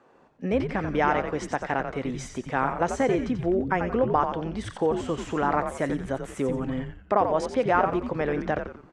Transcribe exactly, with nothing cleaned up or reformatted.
Nel cambiare questa caratteristica, la serie tivù ha inglobato un discorso sulla razzializzazione. Provo a spiegarvi come l'ho interpretato.